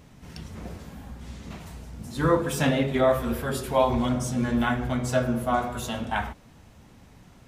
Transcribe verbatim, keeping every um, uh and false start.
zero percent A P R for the first twelve months and then nine point seven five percent after.